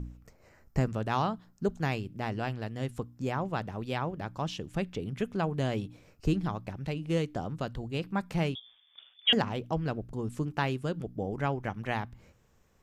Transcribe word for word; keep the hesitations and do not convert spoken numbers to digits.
Thêm vào đó, lúc này Đài Loan là nơi Phật giáo và Đạo giáo đã có sự phát triển rất lâu đời, khiến họ cảm thấy ghê tởm và thù ghét McKay. Với lại, ông là một người phương Tây với một bộ râu rậm rạp,